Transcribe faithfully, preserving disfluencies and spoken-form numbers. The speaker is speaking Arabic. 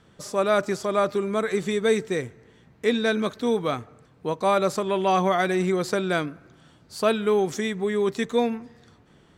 الصلاة صلاة المرء في بيته إلا المكتوبة، وقال صلى الله عليه وسلم: صلوا في بيوتكم